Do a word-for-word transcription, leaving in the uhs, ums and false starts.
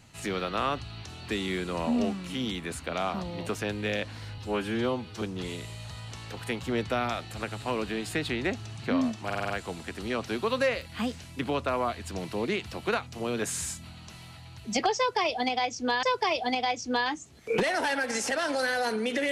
必要だなっていうのは大きいですから、うん、水戸戦でごじゅうよんぷんに得点決めた田中パウロ純一選手にね今日はマイクを向けてみようということで、うんはい、リポーターはいつもの通り徳田智代です。自己紹介お願いします。紹介お願いします。例の開幕時背番号ななばんミッドフィルダー